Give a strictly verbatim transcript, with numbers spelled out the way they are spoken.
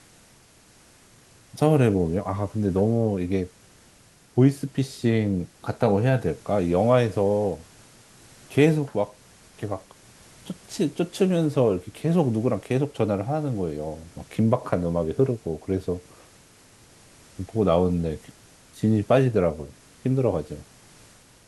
서울 해보면, 아, 근데 너무 이게 보이스피싱 같다고 해야 될까? 이 영화에서 계속 막, 이렇게 막, 쫓치, 쫓으면서 이렇게 계속 누구랑 계속 전화를 하는 거예요. 막 긴박한 음악이 흐르고. 그래서 보고 나오는데 진이 빠지더라고요. 힘들어가지고.